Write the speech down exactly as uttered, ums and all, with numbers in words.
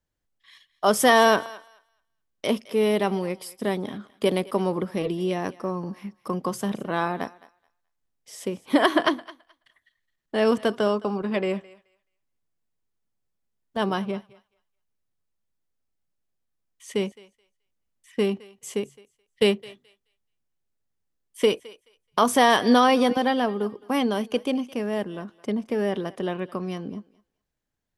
O sea, es que era muy extraña. Tiene como brujería con, con cosas raras. Sí. Me gusta todo con brujería. La magia. Sí, sí, sí, sí, sí. O sea, no, ella no era la bruja. Bueno, es que tienes que verla. Tienes que verla, te la recomiendo.